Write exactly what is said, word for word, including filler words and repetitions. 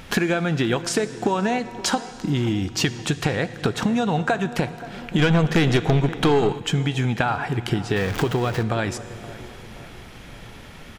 들어가면 이제 역세권의 첫 이 집주택 또 청년 원가주택 이런 형태의 이제 공급도 준비 중이다 이렇게 이제 보도가 된 바가 있습니다.